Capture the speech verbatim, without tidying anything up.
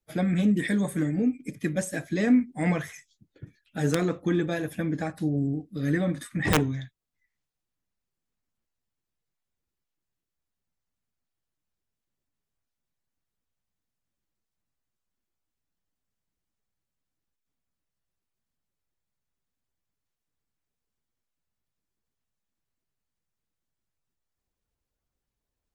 افلام هندي حلوه في العموم، اكتب بس افلام عمر خالد، هيظهر لك كل بقى الافلام بتاعته، غالبا بتكون حلوه يعني.